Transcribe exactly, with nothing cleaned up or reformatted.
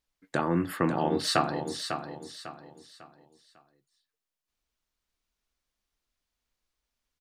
down from all sides.